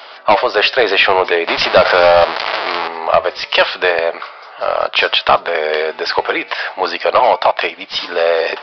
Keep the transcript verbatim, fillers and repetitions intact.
Au fost deci treizeci și unu de ediții. Dacă aveți chef de cercetat, de descoperit muzică nouă, toate edițiile